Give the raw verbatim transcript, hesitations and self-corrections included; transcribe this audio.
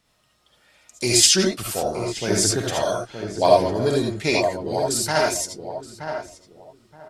A street performer plays a guitar while a woman in pink walks past.